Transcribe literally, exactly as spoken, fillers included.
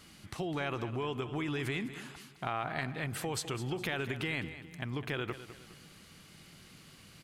pulled out of the world that we live in uh, and, and forced to look at it again and look at it